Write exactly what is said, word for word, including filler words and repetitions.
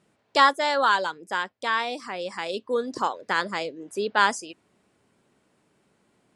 家姐話林澤街係喺觀塘但係唔知巴士